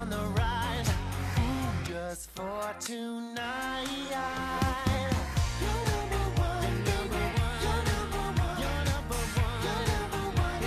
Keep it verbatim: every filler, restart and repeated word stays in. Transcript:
on the rise. Ooh, just for tonight. You're number one, you're number one, you're number one, you're number one, you're number one.